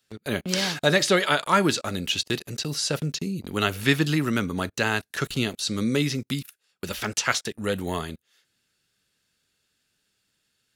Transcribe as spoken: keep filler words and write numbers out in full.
Anyway, yeah. uh, next story. I, I was uninterested until seventeen, when I vividly remember my dad cooking up some amazing beef with a fantastic red wine.